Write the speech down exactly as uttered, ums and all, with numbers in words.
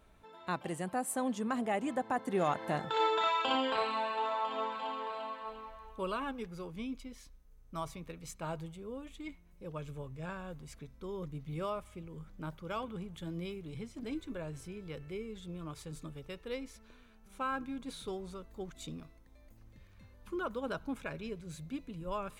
A apresentação de Margarida Patriota. Olá, amigos ouvintes. Nosso entrevistado de hoje é o advogado, escritor, bibliófilo, natural do Rio de Janeiro e residente em Brasília desde mil novecentos e noventa e três, Fábio de Souza Coutinho. Fundador da Confraria dos Bibliófilos